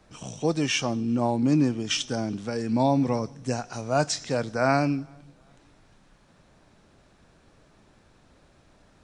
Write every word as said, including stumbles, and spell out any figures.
خودشان نامه نوشتند و امام را دعوت کردند،